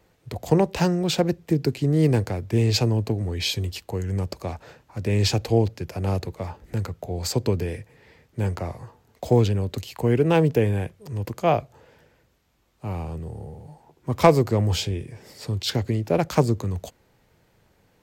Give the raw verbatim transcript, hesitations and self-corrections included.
この単語喋ってる時になんか電車の音も一緒に聞こえるなとか、電車通ってたなとか、なんかこう外でなんか工事の音聞こえるなみたいなのとか、あの、まあ、家族がもしその近くにいたら家族の